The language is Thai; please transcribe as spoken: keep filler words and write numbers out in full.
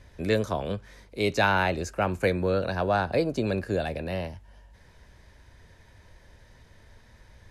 เรื่องของ Agile หรือ Scrum Framework นะครับว่าเอ้ยจริงๆมันคืออะไรกันแน่